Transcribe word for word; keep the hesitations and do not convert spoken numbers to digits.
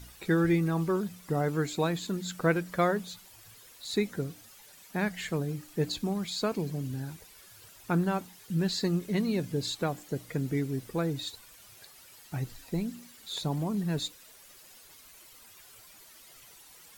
security number, driver's license, credit cards? Seeker: Actually, it's more subtle than that. I'm not missing any of this stuff that can be replaced. I think someone has